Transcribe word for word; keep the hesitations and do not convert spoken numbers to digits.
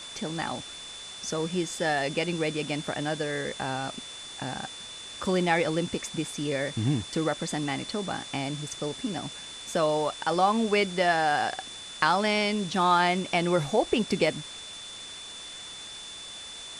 till now. So he's uh, getting ready again for another uh, uh, Culinary Olympics this year mm-hmm. to represent Manitoba, and he's Filipino. So along with uh, Alan, John, and we're hoping to get